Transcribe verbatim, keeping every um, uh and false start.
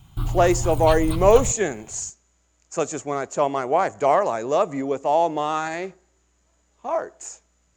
place of our emotions. Such as when I tell my wife, Darla, I love you with all my heart.